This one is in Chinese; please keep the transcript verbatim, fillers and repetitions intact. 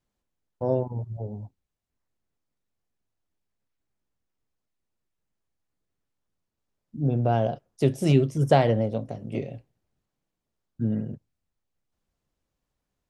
哦，明白了，就自由自在的那种感觉。嗯